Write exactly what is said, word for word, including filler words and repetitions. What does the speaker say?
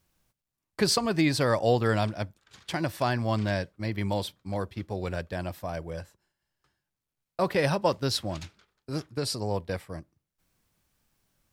Because some of these are older, and I'm, I'm trying to find one that maybe most more people would identify with. Okay, how about this one? This, this is a little different.